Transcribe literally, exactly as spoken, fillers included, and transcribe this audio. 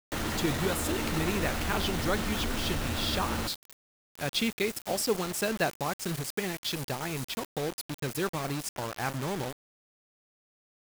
To U S Senate committee that casual drug users should be shot. Uh, Chief Gates also once said that blacks and Hispanics should die in chokeholds because their bodies are abnormal.